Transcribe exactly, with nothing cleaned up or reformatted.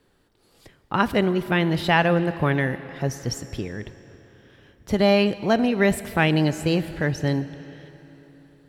Often we find the shadow in the corner has disappeared. Today, let me risk finding a safe person